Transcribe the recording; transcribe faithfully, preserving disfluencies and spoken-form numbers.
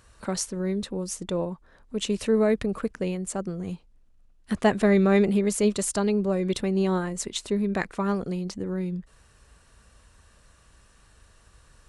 across the room towards the door, which he threw open quickly and suddenly. At that very moment he received a stunning blow between the eyes, which threw him back violently into the room.